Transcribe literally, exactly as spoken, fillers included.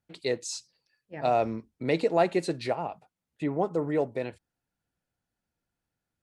it's, yeah. um, make it like it's a job. If you want the real benefit.